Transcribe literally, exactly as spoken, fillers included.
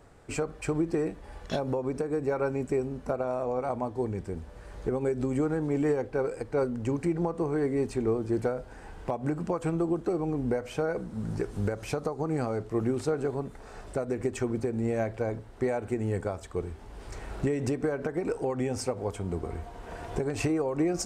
সব ছবিতে ববিতাকে যারা নিতেন তারা আবার আমাকেও নিতেন এবং এই দুজনে মিলে একটা একটা জুটির মতো হয়ে গিয়েছিল, যেটা পাবলিক পছন্দ করতো এবং ব্যবসা ব্যবসা তখনই হয় প্রডিউসার যখন তাদেরকে ছবিতে নিয়ে একটা পেয়ারকে নিয়ে কাজ করে, যে যে পেয়ারটাকে অডিয়েন্সরা পছন্দ করে। দেখেন সেই অডিয়েন্স